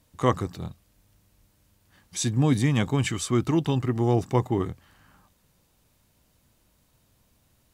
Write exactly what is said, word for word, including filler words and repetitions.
Как это? В седьмой день, окончив свой труд, он пребывал в покое.